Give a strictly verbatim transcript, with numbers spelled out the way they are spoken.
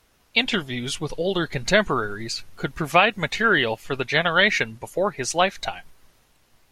Interviews with older contemporaries could provide material for the generation before his lifetime.